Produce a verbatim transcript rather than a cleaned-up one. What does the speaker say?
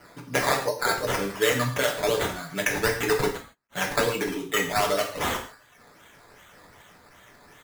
ده هفكر ازاي ان انت خلاص انا كسبان كده كده هتحول للقدام هقعد ارقص